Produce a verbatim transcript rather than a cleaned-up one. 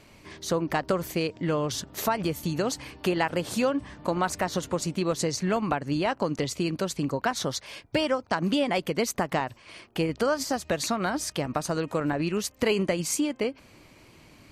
Son catorce los fallecidos, que la región con más casos positivos es Lombardía, con trescientos cinco casos. Pero también hay que destacar que de todas esas personas que han pasado el coronavirus, treinta y siete